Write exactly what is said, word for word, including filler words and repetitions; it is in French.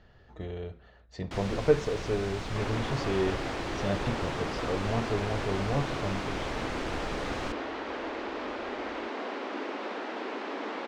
que c'est une pente. En fait, ça- ça- son évolution, c'est c'est un pic en fait. Ça augmente, ça augmente, ça augmente, ça augmente.